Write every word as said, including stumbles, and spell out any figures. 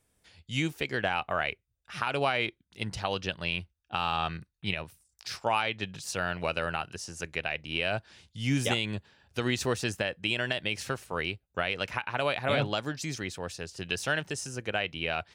You figured out, all right, how do I intelligently, um, you know, try to discern whether or not this is a good idea using yep. the resources that the internet makes for free, right? Like, how, how do I how do yeah. I leverage these resources to discern if this is a good idea